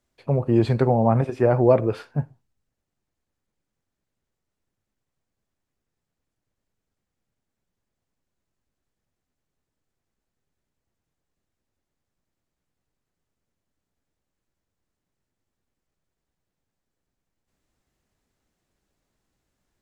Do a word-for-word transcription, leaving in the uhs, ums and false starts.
Como que yo siento como más necesidad de jugarlos.